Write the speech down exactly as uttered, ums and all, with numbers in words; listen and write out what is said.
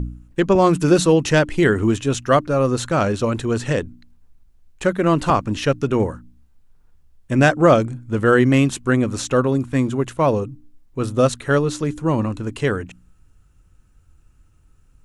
It belongs to this old chap here who has just dropped out of the skies onto his head. Chuck it on top and shut the door." And that rug, the very mainspring of the startling things which followed, was thus carelessly thrown onto the carriage.